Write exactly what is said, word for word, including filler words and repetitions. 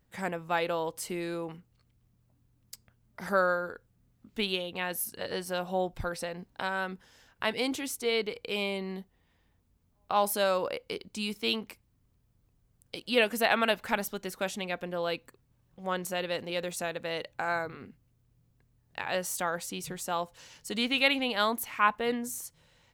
kind of vital to her being as as a whole person. Um, I'm interested in also, do you think, you know, because I'm going to kind of split this questioning up into like one side of it and the other side of it, um, as Star sees herself. So do you think anything else happens